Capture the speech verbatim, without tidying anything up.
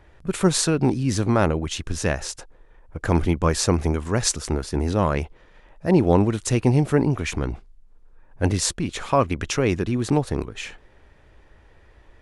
but for a certain ease of manner which he possessed, accompanied by something of restlessness in his eye, anyone would have taken him for an Englishman, and his speech hardly betrayed that he was not English.